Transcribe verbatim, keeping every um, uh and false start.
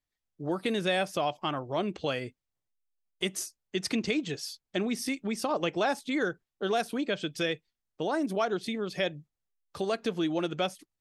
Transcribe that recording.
working his ass off on a run play, it's it's contagious. And we see we saw it like last year or last week, I should say, the Lions wide receivers had collectively one of the best